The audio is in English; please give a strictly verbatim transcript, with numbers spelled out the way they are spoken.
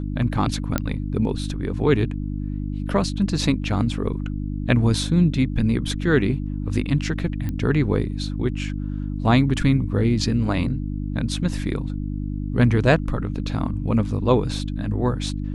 and consequently the most to be avoided, he crossed into Saint John's Road, and was soon deep in the obscurity of the intricate and dirty ways which, lying between Gray's Inn Lane and Smithfield, render that part of the town one of the lowest and worst